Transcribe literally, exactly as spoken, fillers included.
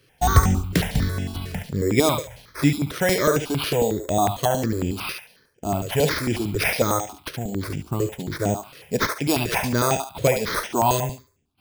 There we go. So you can create artificial uh, harmonies uh, just using the stock tools in Pro Tools. Now, it's, again, it's not quite as strong